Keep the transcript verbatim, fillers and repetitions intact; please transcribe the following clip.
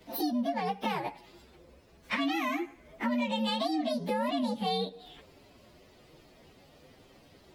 சிந்து வளர்த்தாவ. ஆனா அவனோட நடையுடைய தோரணைகள்